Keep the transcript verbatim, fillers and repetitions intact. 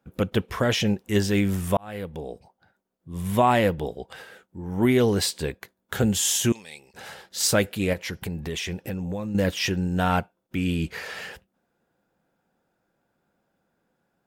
but depression is a viable, viable, realistic, consuming psychiatric condition, and one that should not be